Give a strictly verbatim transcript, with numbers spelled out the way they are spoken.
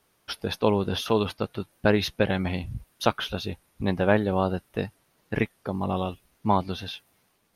Praegustest oludest soodustatud pärisperemehi - sakslasi - nende väljavaadete rikkamal alal - maadluses.